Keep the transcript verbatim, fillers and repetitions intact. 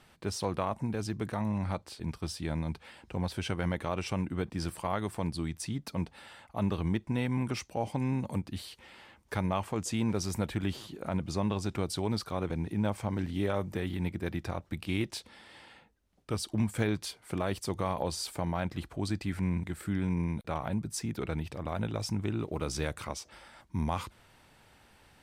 des Soldaten, der sie begangen hat, interessieren. Und Thomas Fischer, wir haben ja gerade schon über diese Frage von Suizid und andere mitnehmen gesprochen. Und ich kann nachvollziehen, dass es natürlich eine besondere Situation ist, gerade wenn innerfamiliär derjenige, der die Tat begeht, das Umfeld vielleicht sogar aus vermeintlich positiven Gefühlen da einbezieht oder nicht alleine lassen will oder sehr krass macht.